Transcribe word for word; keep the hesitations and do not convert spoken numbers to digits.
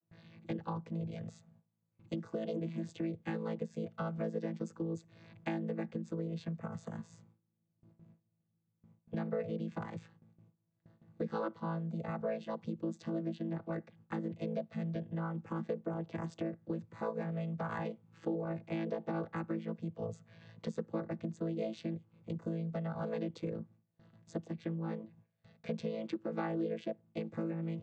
and all Canadians, including the history and legacy of residential schools and the reconciliation process. Number eighty-five. We call upon the Aboriginal Peoples Television Network as an independent non-profit broadcaster with programming by, for, and about Aboriginal peoples to support reconciliation, including but not limited to, subsection one, continuing to provide leadership in programming